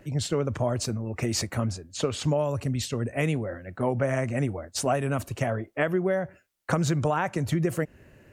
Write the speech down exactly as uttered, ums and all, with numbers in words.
You can store the parts in the little case it comes in. It's so small, it can be stored anywhere, in a go bag, anywhere. It's light enough to carry everywhere. Comes in black and two different